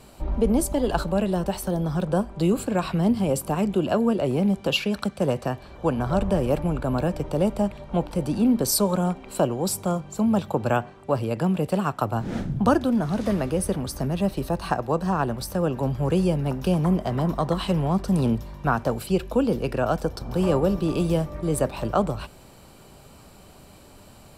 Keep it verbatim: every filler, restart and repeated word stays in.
بالنسبة للأخبار اللي هتحصل النهاردة، ضيوف الرحمن هيستعدوا لأول أيام التشريق الثلاثة، والنهاردة يرموا الجمرات الثلاثة مبتدئين بالصغرى فالوسطى ثم الكبرى وهي جمرة العقبة. برضو النهاردة المجازر مستمرة في فتح أبوابها على مستوى الجمهورية مجاناً أمام أضاحي المواطنين مع توفير كل الإجراءات الطبية والبيئية لذبح الأضاحي.